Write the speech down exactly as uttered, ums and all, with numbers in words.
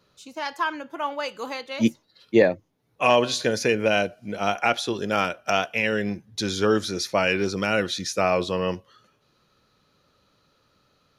She's had time to put on weight. Go ahead, Jace. Yeah. Uh, I was just going to say that uh, absolutely not. Uh, Aaron deserves this fight. It doesn't matter if she styles on him.